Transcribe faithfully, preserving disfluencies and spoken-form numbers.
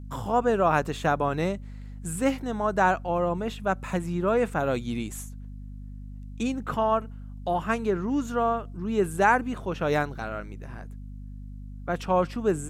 خواب راحت شبانه ذهن ما در آرامش و پذیرای فراگیری است. این کار آهنگ روز را روی ضربی خوشایند قرار می دهد و چارچوب